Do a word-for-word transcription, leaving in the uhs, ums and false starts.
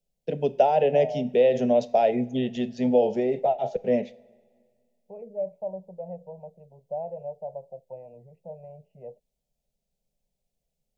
tributária, né, que impede o nosso país de, de desenvolver e ir para frente. Pois é, falando sobre a reforma tributária, né, eu estava acompanhando justamente